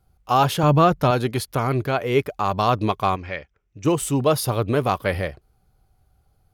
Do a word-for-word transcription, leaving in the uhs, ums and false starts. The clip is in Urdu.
آشابہ تاجکستان کا ایک آباد مقام ہے جو صوبہ سغد میں واقع ہے۔